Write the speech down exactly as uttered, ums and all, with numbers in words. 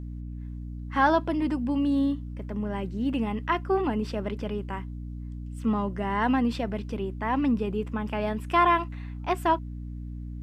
Halo penduduk bumi, ketemu lagi dengan aku Manusia Bercerita. Semoga Manusia Bercerita menjadi teman kalian sekarang, esok,